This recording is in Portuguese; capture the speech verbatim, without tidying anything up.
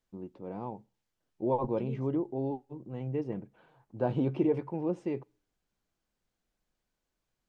no litoral, ou agora em Isso. julho, ou, né, em dezembro. Daí eu queria ver com você